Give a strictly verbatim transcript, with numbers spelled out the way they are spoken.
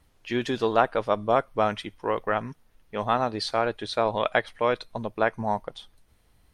Due to the lack of a bug bounty program, Johanna decided to sell her exploit on the black market.